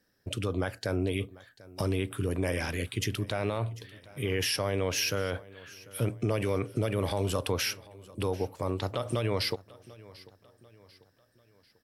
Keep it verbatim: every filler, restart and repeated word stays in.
tudod megtenni, anélkül, hogy ne járj egy kicsit utána, és sajnos nagyon, nagyon hangzatos dolgok van, tehát nagyon sok